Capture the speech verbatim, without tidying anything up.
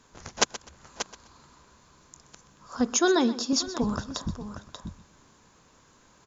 хочу найти спорт